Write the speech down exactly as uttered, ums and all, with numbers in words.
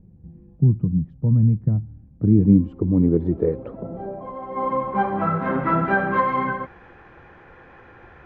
kulturnih spomenika pri Rimskom univerzitetu.